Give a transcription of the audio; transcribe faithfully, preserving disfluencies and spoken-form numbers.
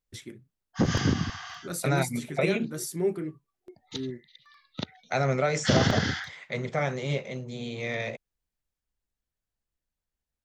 تشكيله، بس انا بس تشكيلتين بس ممكن. مم. انا من رايي الصراحه ان بتاع ان ايه ان